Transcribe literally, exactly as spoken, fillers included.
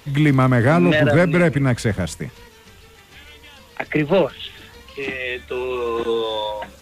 έγκλημα μεγάλο που δεν με... πρέπει να ξεχαστεί. Ακριβώς. Και το